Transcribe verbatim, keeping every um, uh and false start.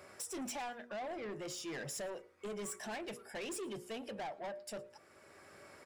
in town earlier this year, so it is kind of crazy to think about what took